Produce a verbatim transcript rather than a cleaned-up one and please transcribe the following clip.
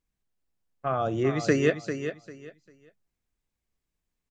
हाँ, ये भी सही है।